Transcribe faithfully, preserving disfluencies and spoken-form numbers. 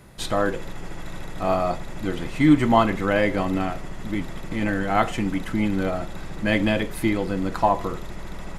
started. Uh, there's a huge amount of drag on that be interaction between the magnetic field and the copper.